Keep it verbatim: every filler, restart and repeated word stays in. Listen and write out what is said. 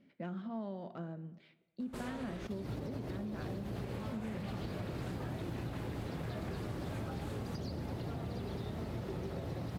然后嗯，一般来说可以单打的话，训练上